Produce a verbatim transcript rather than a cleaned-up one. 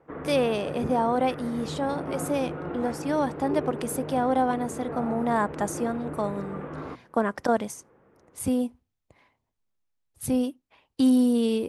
Este es de ahora y yo ese lo sigo bastante porque sé que ahora van a hacer como una adaptación con, con actores. Sí, sí. Y